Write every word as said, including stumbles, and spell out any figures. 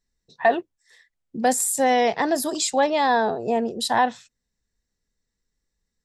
حلو. بس آه، انا ذوقي شويه، يعني مش عارف.